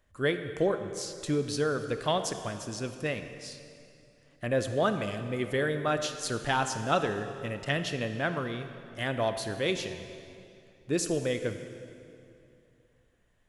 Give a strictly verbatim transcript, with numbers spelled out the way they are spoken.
great importance to observe the consequences of things. And as one man may very much surpass another in attention and memory and observation, this will make a